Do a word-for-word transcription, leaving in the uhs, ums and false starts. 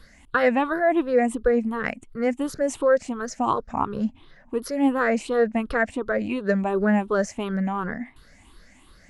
I have ever heard of you as a brave knight, and if this misfortune must fall upon me, would sooner that I should have been captured by you than by one of less fame and honor.